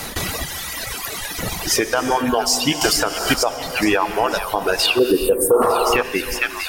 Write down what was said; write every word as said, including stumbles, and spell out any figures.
Cet amendement cible singulièrement la formation des personnes handicapées.